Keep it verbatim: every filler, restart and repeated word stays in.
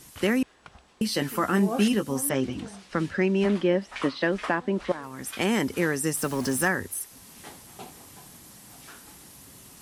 There you go for unbeatable savings, from premium gifts to show-stopping flowers and irresistible desserts.